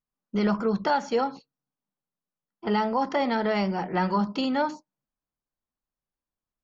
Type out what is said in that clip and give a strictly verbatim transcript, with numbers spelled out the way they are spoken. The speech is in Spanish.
De los crustáceos, la langosta de Noruega, langostinos